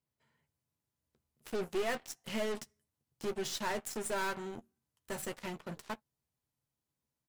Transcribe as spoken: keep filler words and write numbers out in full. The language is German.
für wert hält, dir Bescheid zu sagen, dass er keinen Kontakt